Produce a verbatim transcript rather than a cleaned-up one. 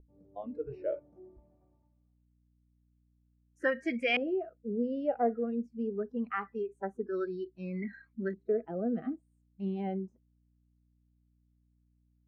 On to the show. So today we are going to be looking at the accessibility in Lifter L M S, and